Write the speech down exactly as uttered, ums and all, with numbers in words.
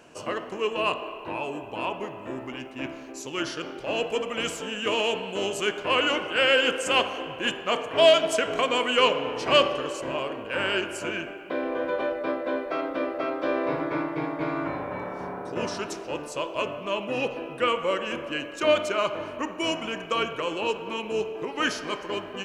Проплыла, а у бабы бублики. Слышит топот близ ее, музыкою веется. Бить на фронте по-новьем мчат красноармейцы. Кушать ходца одному, говорит ей тетя. Бублик дай голодному, выш на фронт не